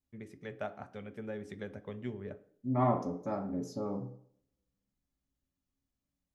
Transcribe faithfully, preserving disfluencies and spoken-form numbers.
en bicicleta hasta una tienda de bicicletas con lluvia. No, total, eso.